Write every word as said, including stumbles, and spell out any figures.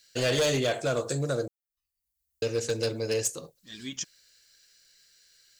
Dañaría y diría, claro, tengo una ventaja de defenderme de esto. El bicho